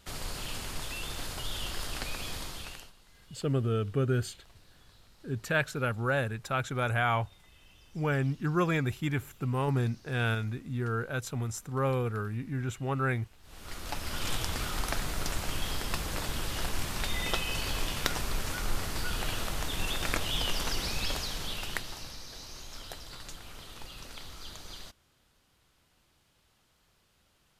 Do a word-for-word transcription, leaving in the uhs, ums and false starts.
Some of the Buddhist texts that I've read, it talks about how when you're really in the heat of the moment and you're at someone's throat, or you're just wondering